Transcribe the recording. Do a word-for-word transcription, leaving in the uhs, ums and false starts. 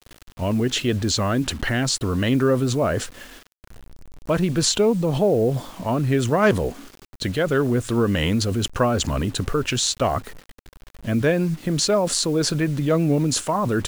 on which he had designed to pass the remainder of his life, but he bestowed the whole on his rival, together with the remains of his prize money to purchase stock, and then himself solicited the young woman's father